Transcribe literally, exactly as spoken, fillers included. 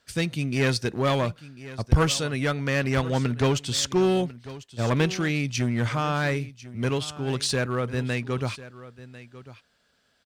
thinking is that, well, a, a person, a young man, a young woman goes to school, elementary, junior high, middle school, et cetera, then they go to